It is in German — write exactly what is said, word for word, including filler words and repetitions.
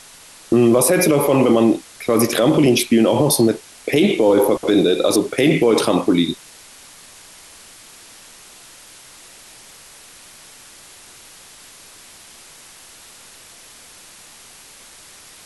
Was hältst du davon, wenn man quasi Trampolinspielen auch noch so mit Paintball verbindet, also Paintball-Trampolin?